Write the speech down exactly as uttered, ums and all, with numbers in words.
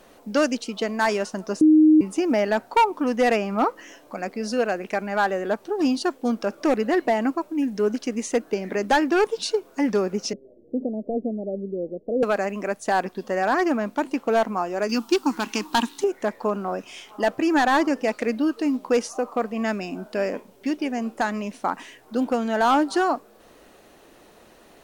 dodici gennaio a Sant'Ostenzio di Zimella concluderemo con la chiusura del Carnevale della provincia appunto a Torri del Benaco con il dodici di settembre, dal dodici al dodici. È una cosa meravigliosa. Poi io vorrei ringraziare tutte le radio, ma in particolar modo Radio Pico, perché è partita con noi, la prima radio che ha creduto in questo coordinamento più di vent'anni fa. Dunque un elogio